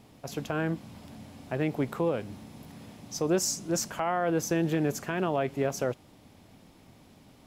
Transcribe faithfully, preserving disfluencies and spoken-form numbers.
faster time? I think we could. So this, this car, this engine, it's kind of like the S R